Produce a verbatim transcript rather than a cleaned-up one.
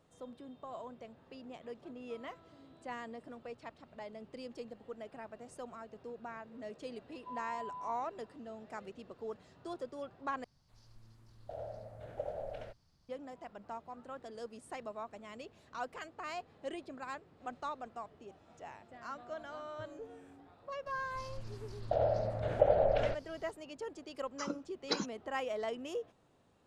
สมจูนปอโอนแต่งปีเนี่ยโดยคดีนะจานในขนมไปชับชับใดหนึ่งเตรียมเชิงจะประกวดในคราวประเทศส้มเอาตัวตัวบ้านในเชลิพิได้หรอในขนมการวิธีประกวดตัวตัวตัวบ้านยังในแต่บรรทอความโตแต่เลือวิสัยบ่าวกันยานี้เอาขั้นไต่รีจำร้านบรรทอบรรทอบติดจ้ะเอาก้นอนบายบายไปมาดูเทสนิคชนจิตีกรบนังจิตีเมตรัยอะไรนี้